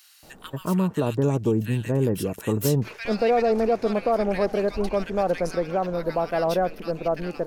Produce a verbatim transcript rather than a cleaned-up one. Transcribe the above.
Am aflat de la doi dintre elevii absolvenți. În perioada imediat următoare mă voi pregăti în continuare pentru examenul de bacalaureat și pentru admitere